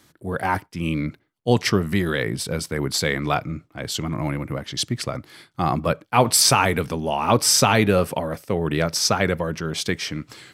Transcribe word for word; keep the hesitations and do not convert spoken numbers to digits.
were acting ultra vires, as they would say in Latin. I assume I don't know anyone who actually speaks Latin, um, but outside of the law, outside of our authority, outside of our jurisdiction,